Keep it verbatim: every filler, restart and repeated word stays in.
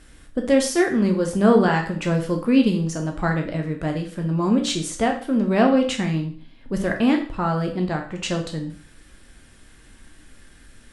But there certainly was no lack of joyful greetings on the part of everybody from the moment she stepped from the railway train with her Aunt Polly and Doctor Chilton.